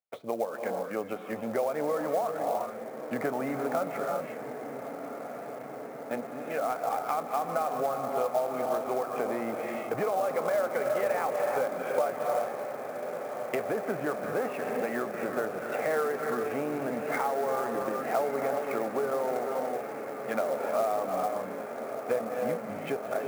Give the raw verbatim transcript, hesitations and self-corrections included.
the work, and you'll just, you can go anywhere you want. You can leave the country. And, you know, I, I, I'm, I'm not one to always resort to the, if you don't like America, get out thing. But if this is your position, that, you're, that there's a terrorist regime in power, you're being held against your will, you know, um, then you just,